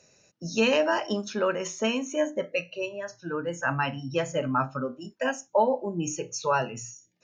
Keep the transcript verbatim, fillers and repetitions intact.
Lleva inflorescencias de pequeñas flores amarillas hermafroditas o unisexuales.